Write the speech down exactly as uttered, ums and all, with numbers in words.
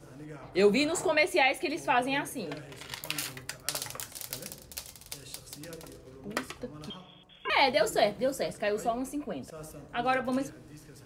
Eu vi nos comerciais que eles fazem assim. Puta que... É, deu certo, deu certo. Caiu só uns cinquenta. Agora vamos...